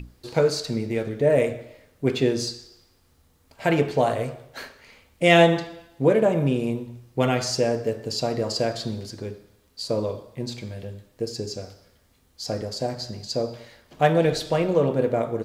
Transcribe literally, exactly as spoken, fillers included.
Posed to me the other day, which is, how do you play? And what did I mean when I said that the Seidel Saxony was a good solo instrument, and this is a Seidel Saxony? So I'm going to explain a little bit about what